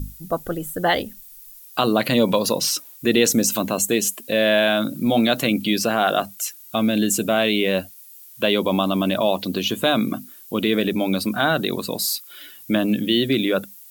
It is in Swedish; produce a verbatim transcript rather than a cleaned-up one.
jobba på Liseberg? Alla kan jobba hos oss. Det är det som är så fantastiskt. Eh, många tänker ju så här att ja, men Liseberg, är, där jobbar man när man är arton till tjugofem. Och det är väldigt många som är det hos oss. Men vi vill ju att